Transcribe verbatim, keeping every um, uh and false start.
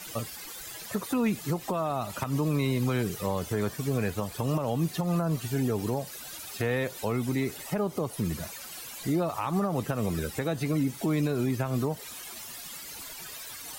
어, 특수 효과 감독님을 어, 저희가 초빙을 해서 정말 엄청난 기술력으로 제 얼굴이 새로 떴습니다. 이거 아무나 못하는 겁니다. 제가 지금 입고 있는 의상도